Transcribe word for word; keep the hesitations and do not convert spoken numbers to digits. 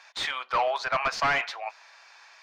to those that I'm assigned to.